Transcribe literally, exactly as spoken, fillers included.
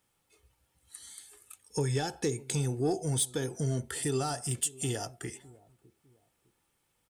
Oyate quem o uns per un pela ich eape.